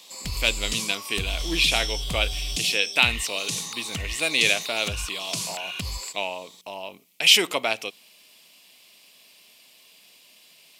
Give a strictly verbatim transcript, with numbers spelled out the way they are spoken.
fedve mindenféle újságokkal, és táncol bizonyos zenére, felveszi a, a, a, a esőkabátot,